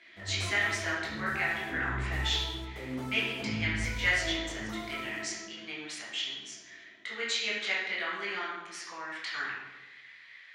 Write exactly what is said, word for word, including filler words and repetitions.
She set herself to work after her own fashion, making to him suggestions as to dinners, evening receptions, to which he objected only on the score of time.